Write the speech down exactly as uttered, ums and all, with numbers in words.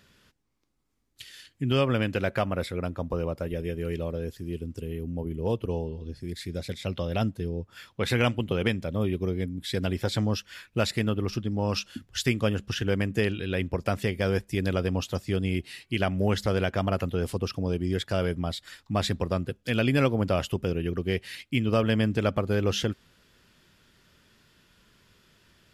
Indudablemente la cámara es el gran campo de batalla a día de hoy a la hora de decidir entre un móvil u otro, o decidir si das el salto adelante, o, o es el gran punto de venta, ¿no? Yo creo que si analizásemos las keynote de los últimos pues, cinco años posiblemente, la importancia que cada vez tiene la demostración y, y la muestra de la cámara, tanto de fotos como de vídeo, es cada vez más, más importante. En la línea lo comentabas tú, Pedro, yo creo que indudablemente la parte de los selfies